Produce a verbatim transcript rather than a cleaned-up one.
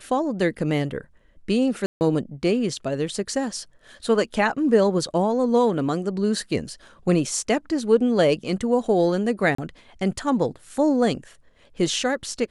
followed their commander, being for the moment dazed by their success, so that Captain Bill was all alone among the Blueskins when he stepped his wooden leg into a hole in the ground and tumbled full length, his sharp stick